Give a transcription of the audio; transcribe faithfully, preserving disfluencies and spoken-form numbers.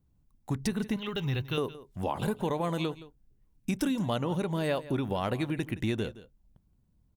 കുറ്റകൃത്യങ്ങളുടെ നിരക്ക് വളരെ കുറവാണല്ലോ. ഇത്രയും മനോഹരമായ ഒരു വാടക വീട് കിട്ടിയത്